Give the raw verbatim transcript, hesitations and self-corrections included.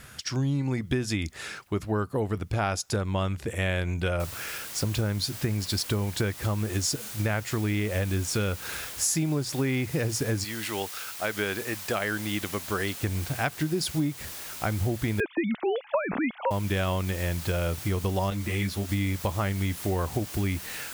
extremely busy with work over the past uh, month, and uh, sometimes things just don't uh, come as naturally and as uh, seamlessly as, as usual. I'm in, in dire need of a break, and after this week, I'm hoping that things will finally calm down, and uh, you know, the long days will be behind me for hopefully